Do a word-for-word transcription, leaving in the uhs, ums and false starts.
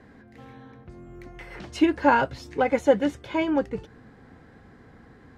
Two cups. Like I said, this came with the